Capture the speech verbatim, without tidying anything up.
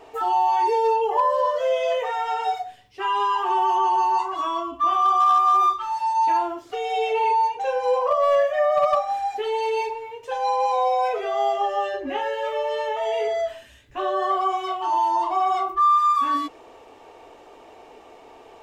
For you all the earth shall bow, shall sing to you, sing to your name. Come and